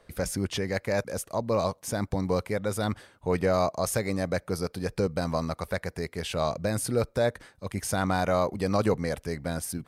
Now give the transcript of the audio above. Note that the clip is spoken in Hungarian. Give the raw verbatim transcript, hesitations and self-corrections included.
feszültségeket. Ezt abból a szempontból kérdezem, hogy a, a szegényebbek között ugye többen vannak a feketék és a benszülöttek, akik számára ugye nagyobb mértékben szűk